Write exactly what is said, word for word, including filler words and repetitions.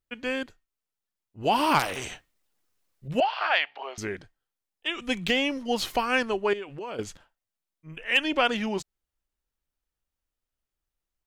did? Why? Why, Blizzard? It, the game was fine the way it was. Anybody who was